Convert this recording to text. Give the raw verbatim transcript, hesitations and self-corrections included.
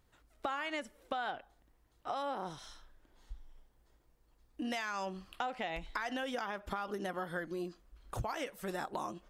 Fine as fuck. Ugh. Now, okay. I know y'all have probably never heard me quiet for that long.